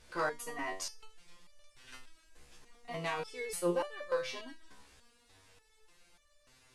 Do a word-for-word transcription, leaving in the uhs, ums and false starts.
cards in it. And now here's the leather version.